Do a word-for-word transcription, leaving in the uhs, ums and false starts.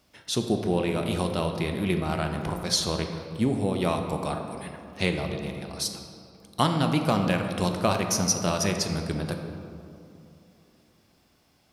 Sukupuoli- ja ihotautien ylimääräinen professori Juho Jaakko Karvonen. Heillä oli neljä lasta. Anna Vikander tuhatkahdeksansataaseitsemänkymmentä